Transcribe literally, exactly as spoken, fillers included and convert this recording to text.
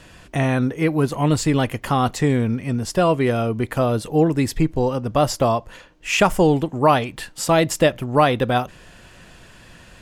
And it was honestly like a cartoon in the Stelvio, because all of these people at the bus stop shuffled right, sidestepped right about